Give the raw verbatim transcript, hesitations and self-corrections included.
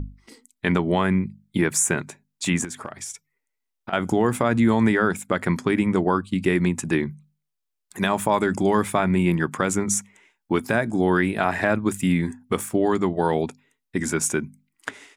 and the one you have sent, Jesus Christ. I have glorified you on the earth by completing the work you gave me to do. Now, Father, glorify me in your presence with that glory I had with you before the world existed.